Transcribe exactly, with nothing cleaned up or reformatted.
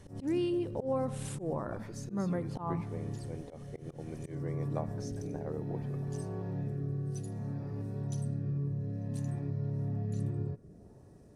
Three or four, Officers murmured use Tom. Bridge wings when docking or maneuvering in locks and narrow waterways.